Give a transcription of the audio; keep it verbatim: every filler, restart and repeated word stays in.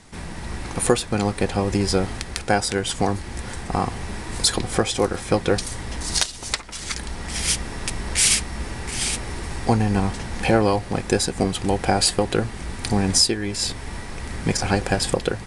But first we're going to look at how these uh, capacitors form. Uh, it's called a first order filter. When in uh, parallel like this, it forms a low pass filter. When in series, it makes a high pass filter.